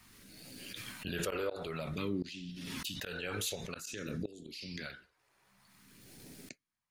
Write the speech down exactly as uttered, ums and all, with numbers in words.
Les valeurs de la Baoji Titanium sont placées à la bourse de Shanghai.